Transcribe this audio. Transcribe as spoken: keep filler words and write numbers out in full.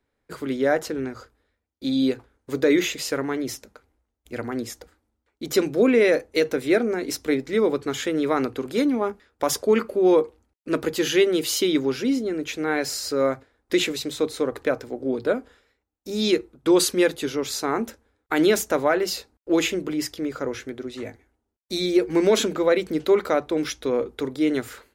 влиятельных и выдающихся романисток и романистов. И тем более это верно и справедливо в отношении Ивана Тургенева, поскольку на протяжении всей его жизни, начиная с тысяча восемьсот сорок пятого года и до смерти Жорж Санд, они оставались очень близкими и хорошими друзьями. И мы можем говорить не только о том, что Тургенев